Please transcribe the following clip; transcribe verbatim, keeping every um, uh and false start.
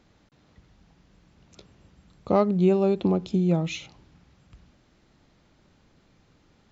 как делают макияж